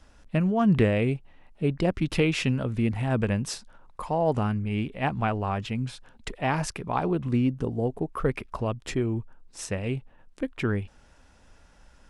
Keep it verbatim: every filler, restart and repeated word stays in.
And one day a deputation of the inhabitants called on me at my lodgings to ask if I would lead the local cricket club to, say, victory.